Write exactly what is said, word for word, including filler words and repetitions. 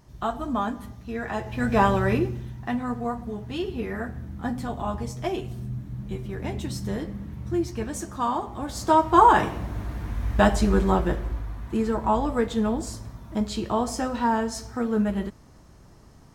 of the month here at Pure Gallery, and her work will be here until August eighth. If you're interested, please give us a call or stop by. Betsy would love it. These are all originals, and she also has her limited